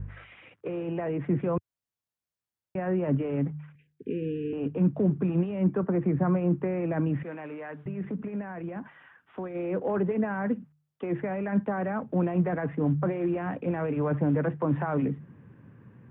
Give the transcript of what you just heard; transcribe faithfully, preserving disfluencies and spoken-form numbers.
Eh, la decisión de ayer, eh, en cumplimiento precisamente de la misionalidad disciplinaria, fue ordenar que se adelantara una indagación previa en averiguación de responsables.